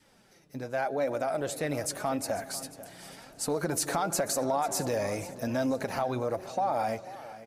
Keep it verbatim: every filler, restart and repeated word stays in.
into that way without understanding its context. So look at its context a lot today, and then look at how we would apply